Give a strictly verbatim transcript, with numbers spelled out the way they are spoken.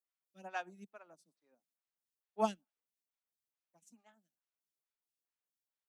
para la vida y para la sociedad? ¿Cuánto? Casi nada.